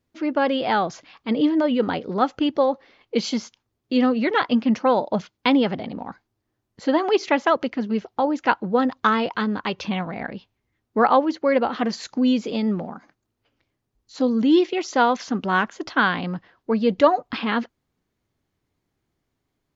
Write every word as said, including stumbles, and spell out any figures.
everybody else. And even though you might love people, it's just, you know, you're not in control of any of it anymore. So then we stress out because we've always got one eye on the itinerary. We're always worried about how to squeeze in more. So leave yourself some blocks of time where you don't have